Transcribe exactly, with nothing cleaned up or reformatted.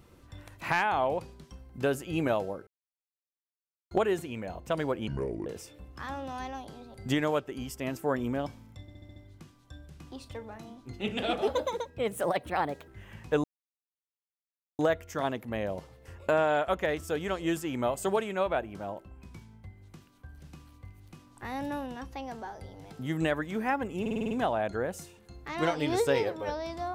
How does email work? What is email? Tell me what email is. I don't know, I don't use it. Do you know what the E stands for in email? Easter Bunny. No. It's electronic. Electronic mail. Uh, okay, so you don't use email. So what do you know about email? I don't know nothing about email. You've never, you have an e email address. I don't we don't need to say it, it really, but. Though.